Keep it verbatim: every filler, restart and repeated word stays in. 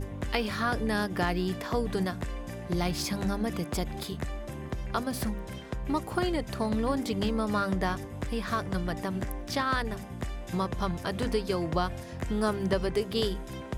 ꯑꯩꯍꯥꯛꯅ ꯒꯥꯔꯤ ꯊꯧꯗꯨꯅ ꯂꯥꯏꯁꯪ ꯑꯃꯗ ꯆꯠꯈꯤ ꯑꯃꯁꯨꯡ ꯃꯈꯣꯏꯅ ꯊꯣꯡ ꯂꯣꯟꯗ꯭ꯔꯤꯉꯩ ꯃꯃꯥꯡꯗ ꯑꯩꯍꯥꯛꯅ ꯃꯇꯝ ꯆꯥꯅ ꯃꯐꯝ ꯑꯗꯨꯗ ꯌꯧꯕ ꯉꯝꯗꯕꯗꯒꯤ